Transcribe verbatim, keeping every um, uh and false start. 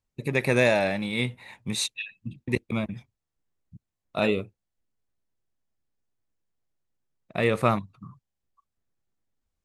كده كده يعني ايه، مش مش بدي كمان. ايوه. ايوه فاهم.